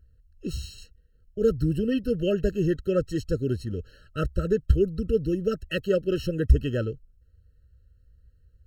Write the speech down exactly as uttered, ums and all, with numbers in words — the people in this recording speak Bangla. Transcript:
ইস, ওরা দুজনেই তো বলটাকে হেড করার চেষ্টা করেছিল আর তাদের ঠোঁট দুটো দৈবাৎ একে অপরের সঙ্গে ঠেকে গেল।